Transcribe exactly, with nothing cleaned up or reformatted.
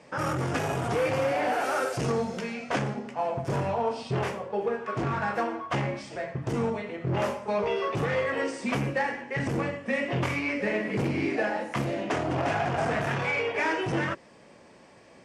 Yeah, true, we do all fall short, but with the God I don't expect to anymore. For greater is He that is within me than he that's in the world.